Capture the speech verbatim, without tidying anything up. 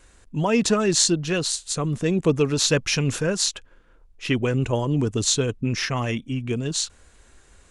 "Might I suggest something for the reception fest?" she went on with a certain shy eagerness.